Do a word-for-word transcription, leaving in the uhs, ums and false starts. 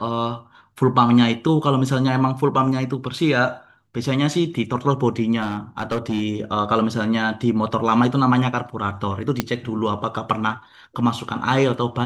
eh, full pumpnya itu kalau misalnya emang full pumpnya itu bersih ya biasanya sih di throttle bodinya atau di eh, kalau misalnya di motor lama itu namanya karburator itu dicek dulu apakah pernah kemasukan air atau ban